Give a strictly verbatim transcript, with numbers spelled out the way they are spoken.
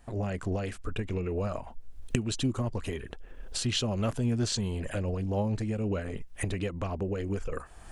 like life particularly well. It was too complicated. She saw nothing of the scene and only longed to get away and to get Bob away with her.